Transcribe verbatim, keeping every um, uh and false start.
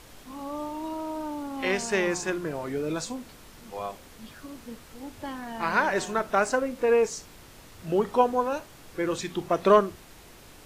Oh. Ese es el meollo del asunto. Wow. Hijos de puta. Ajá, es una tasa de interés muy cómoda, pero si tu patrón